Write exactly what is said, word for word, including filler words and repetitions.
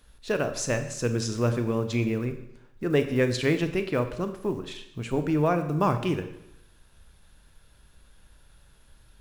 "Shut up, Seth," said Missus Leffingwell genially. "You'll make the young stranger think you're plump foolish, which won't be wide of the mark either."